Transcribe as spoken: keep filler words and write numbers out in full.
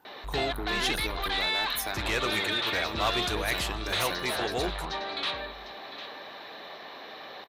Vision. Together we can put our love into action to help people of all kinds.